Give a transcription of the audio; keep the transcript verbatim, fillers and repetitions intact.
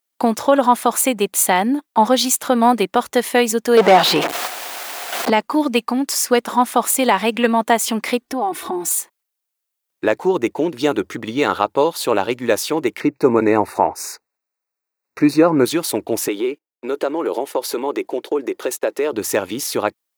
Contrôle renforcé des P S A N, enregistrement des portefeuilles auto-hébergés. La Cour des comptes souhaite renforcer la réglementation crypto en France. La Cour des comptes vient de publier un rapport sur la régulation des crypto-monnaies en France. Plusieurs mesures sont conseillées, notamment le renforcement des contrôles des prestataires de services sur